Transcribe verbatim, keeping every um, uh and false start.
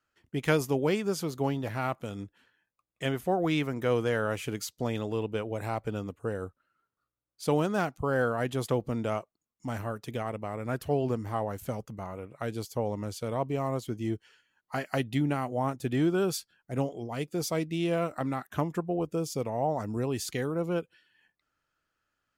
because the way this was going to happen, and before we even go there, I should explain a little bit what happened in the prayer. So in that prayer, I just opened up my heart to God about it. And I told him how I felt about it. I just told him, I said, I'll be honest with you. I, I do not want to do this. I don't like this idea. I'm not comfortable with this at all. I'm really scared of it.